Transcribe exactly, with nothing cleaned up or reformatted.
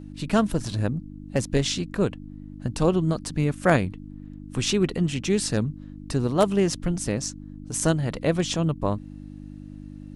She comforted him as best she could, and told him not to be afraid, for she would introduce him to the loveliest princess the sun had ever shone upon.